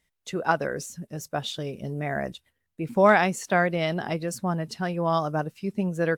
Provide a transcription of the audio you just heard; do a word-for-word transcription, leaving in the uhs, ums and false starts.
to others, especially in marriage. Before I start in, I just want to tell you all about a few things that are